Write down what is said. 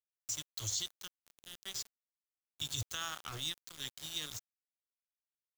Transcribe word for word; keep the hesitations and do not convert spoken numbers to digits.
ciento siete pesos y que está abierto de aquí al